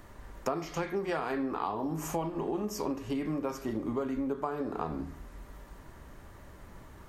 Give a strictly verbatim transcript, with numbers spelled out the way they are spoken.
Dann strecken wir einen Arm von uns und heben das gegenüberliegende Bein an.